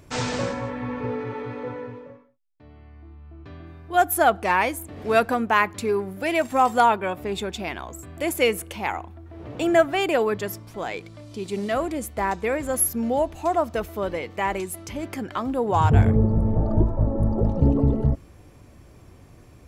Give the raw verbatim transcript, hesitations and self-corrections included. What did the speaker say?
What's up, guys? Welcome back to Video Pro Vlogger official channels. This is Carol. In the video we just played, did you notice that there is a small part of the footage that is taken underwater?